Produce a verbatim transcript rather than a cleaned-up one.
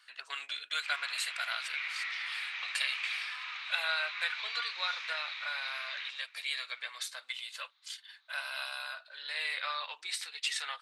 con due, due camere separate. Ok, uh, per quanto riguarda uh, il periodo che abbiamo stabilito, uh, le, uh, ho visto che ci sono